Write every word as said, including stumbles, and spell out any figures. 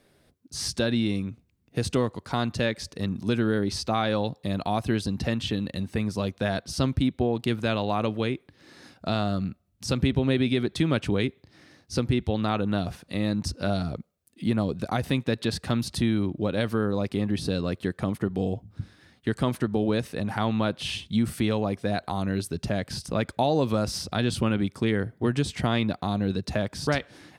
studying historical context and literary style and author's intention and things like that. Some people give that a lot of weight. Um, some people maybe give it too much weight. Some people not enough. And, uh, you know, I think that just comes to whatever, like Andrew said, like you're comfortable, you're comfortable with and how much you feel like that honors the text. Like all of us, I just want to be clear, we're just trying to honor the text. Right.